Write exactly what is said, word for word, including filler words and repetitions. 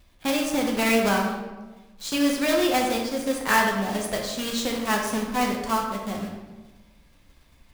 Hetty said very well. She was really as anxious as Adam was that she should have some private talk with him.